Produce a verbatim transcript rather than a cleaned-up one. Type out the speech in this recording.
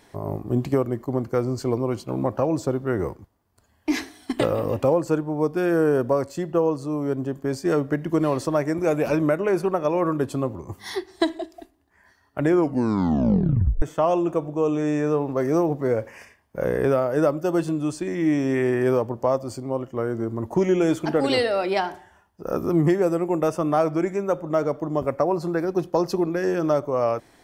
ఇంటికి ఎవరిని ఎక్కువ మంది కజిన్స్ వీళ్ళందరూ వచ్చినప్పుడు మా టవల్స్ సరిపోయావు. టవల్స్ సరిపోతే బాగా చీప్ టవల్స్ అని చెప్పేసి అవి పెట్టుకునేవాళ్ళు. సో నాకు ఎందుకు అది అది మెడలో వేసుకుని నాకు అలవాటు ఉండే చిన్నప్పుడు. అంటే ఏదో షాల్ కప్పుకోవాలి, ఏదో ఏదో ఒక ఏదో ఏదో అమితాబ్ బచ్చన్ చూసి ఏదో అప్పుడు పాత సినిమాలు ఇట్లా ఏదో మన కూలీలో వేసుకుంటాడు మేబీ అది అనుకుంటా. అసలు నాకు దొరికింది అప్పుడు. నాకు అప్పుడు మాకు టవల్స్ ఉండే కదా కొంచెం పలుచుకుండే. నాకు